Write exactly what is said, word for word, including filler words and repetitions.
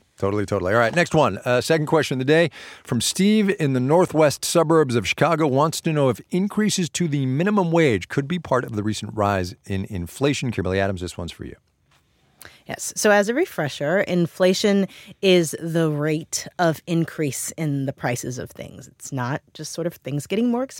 Totally, totally. All right, next one. Uh, second question of the day from Steve in the northwest suburbs of Chicago. Wants to know if increases to the minimum wage could be part of the recent rise in inflation. Kimberly Adams, this one's for you. Yes. So as a refresher, inflation is the rate of increase in the prices of things. It's not just sort of things getting more expensive.